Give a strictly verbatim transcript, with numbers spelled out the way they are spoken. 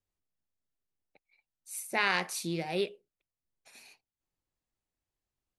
撒奇莱雅。